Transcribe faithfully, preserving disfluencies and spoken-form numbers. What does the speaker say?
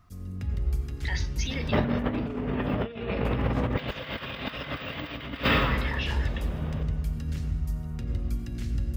Das Ziel ihrer